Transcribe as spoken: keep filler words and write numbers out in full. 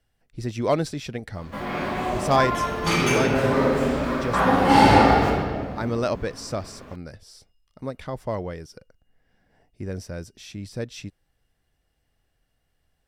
He says, you honestly shouldn't come. Besides, like, just I'm a little bit sus on this. I'm like, how far away is it? He then says, she said she